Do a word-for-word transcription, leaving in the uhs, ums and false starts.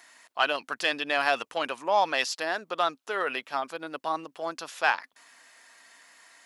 I don't pretend to know how the point of law may stand, but I'm thoroughly confident upon the point of fact.